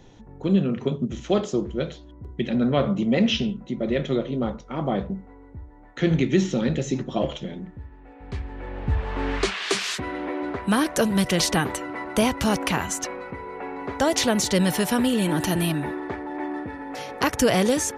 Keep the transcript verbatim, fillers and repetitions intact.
Kundinnen und Kunden bevorzugt wird. Mit anderen Worten, die Menschen, die bei dem Drogeriemarkt arbeiten, können gewiss sein, dass sie gebraucht werden. Markt und Mittelstand, der Podcast. Deutschlands Stimme für Familienunternehmen. Aktuelles